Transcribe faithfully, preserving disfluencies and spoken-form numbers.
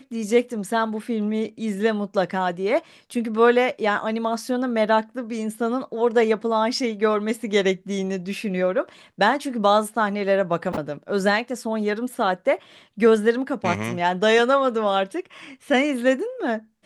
diyecektim sen bu filmi izle mutlaka diye. Çünkü böyle yani animasyona meraklı bir insanın orada yapılan şeyi görmesi gerektiğini düşünüyorum. Ben çünkü bazı sahnelere bakamadım. Özellikle son yarım saatte gözlerimi Hı kapattım hı. yani dayanamadım artık. Sen izledin mi?